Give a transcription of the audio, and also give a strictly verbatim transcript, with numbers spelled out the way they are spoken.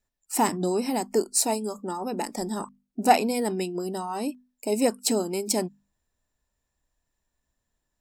phản đối hay là tự xoay ngược nó về bản thân họ. Vậy nên là mình mới nói cái việc trở nên trần